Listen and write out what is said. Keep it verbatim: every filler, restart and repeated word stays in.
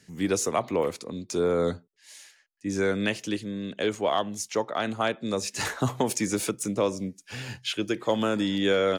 wie das dann abläuft. Und äh, diese nächtlichen elf Uhr abends Jog-Einheiten, dass ich da auf diese vierzehntausend Schritte komme, die, äh,